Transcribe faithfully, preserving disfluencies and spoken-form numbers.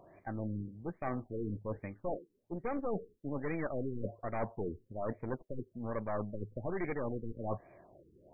I mean, this sounds very interesting. So, in terms of, you know, getting your early adopters, right? So let's talk more about that. So how did you get your early adopters?